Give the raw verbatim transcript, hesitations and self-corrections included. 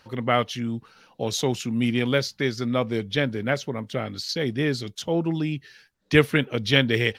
talking about you on social media unless there's another agenda. And that's what I'm trying to say. There's a totally different agenda here.